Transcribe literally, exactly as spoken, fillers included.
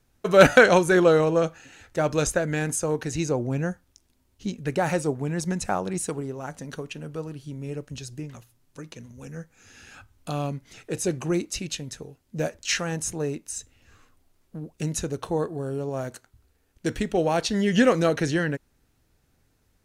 But Jose Loyola, God bless that man. So, because he's a winner. He, the guy has a winner's mentality. So what he lacked in coaching ability, he made up in just being a freaking winner. Um, it's a great teaching tool that translates into the court where you're like, the people watching you, you don't know because you're in a